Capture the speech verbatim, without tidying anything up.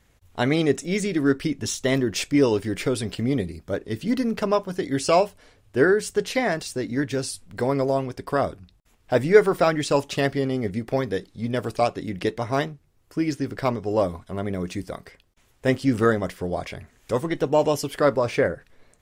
I mean, it's easy to repeat the standard spiel of your chosen community, but if you didn't come up with it yourself, there's the chance that you're just going along with the crowd. Have you ever found yourself championing a viewpoint that you never thought that you'd get behind? Please leave a comment below and let me know what you think. Thank you very much for watching. Don't forget to blah blah subscribe blah share.